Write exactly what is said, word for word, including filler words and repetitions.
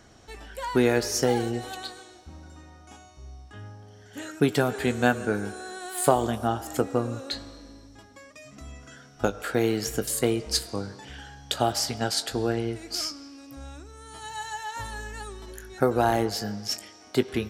We are saved. We don't remember falling off the boat, but praise the fates for tossing us to waves. Horizons dipping